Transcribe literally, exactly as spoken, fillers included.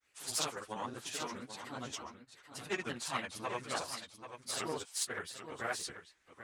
suffered from the children, to come unto him, to bid them time to love of God, so spirits, grassy,